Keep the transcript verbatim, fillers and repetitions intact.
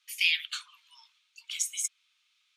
Stand cool. I guess this